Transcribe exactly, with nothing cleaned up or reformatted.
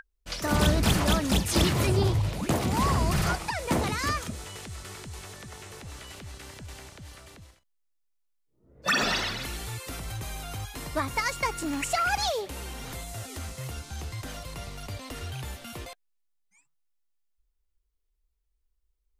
人を撃つように緻密に。もう怒ったんだから。私たちの勝利。